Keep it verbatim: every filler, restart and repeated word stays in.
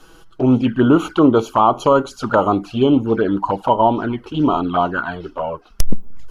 Um die Belüftung des Fahrzeugs zu garantieren, wurde im Kofferraum eine Klimaanlage eingebaut.